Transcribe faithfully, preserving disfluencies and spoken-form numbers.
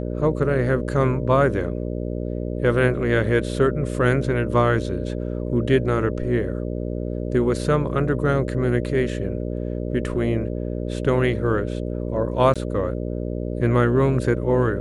How could I have come by them? Evidently I had certain friends and advisors who did not appear. There was some underground communication between Stonyhurst or Oscott and my rooms at Oriel.